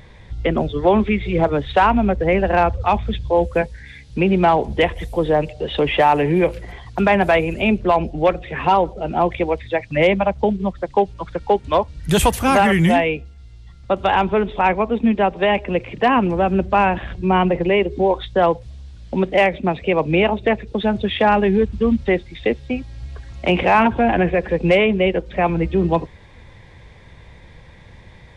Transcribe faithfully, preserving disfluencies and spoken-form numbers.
In onze woonvisie hebben we samen met de hele raad afgesproken minimaal dertig procent sociale huur. En bijna bij geen één plan wordt het gehaald. En elke keer wordt gezegd, nee, maar dat komt nog, dat komt nog, dat komt nog. Dus wat vragen jullie nu? Wij, wat wij aanvullend vragen, wat is nu daadwerkelijk gedaan? We hebben een paar maanden geleden voorgesteld om het ergens maar eens een keer wat meer dan dertig procent sociale huur te doen, vijftig vijftig, in Graven. En dan zeg ik, nee, nee, dat gaan we niet doen, want